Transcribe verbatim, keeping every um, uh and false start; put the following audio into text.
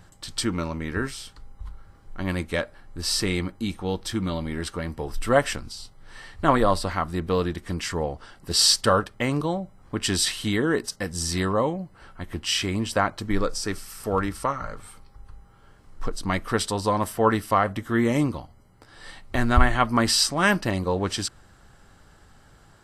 to two millimeters, I'm going to get the same equal two millimeters going both directions. Now we also have the ability to control the start angle, which is here, it's at zero. I could change that to be, let's say, forty-five. Puts my crystals on a forty-five degree angle. And then I have my slant angle, which is